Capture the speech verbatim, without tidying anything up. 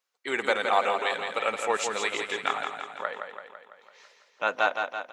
it would have been an auto win, but unfortunately it did not. Right. That, that, that, that.